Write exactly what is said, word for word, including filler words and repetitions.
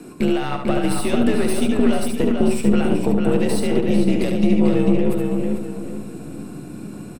La aparición de vesículas de pus blanco puede ser indicativo de un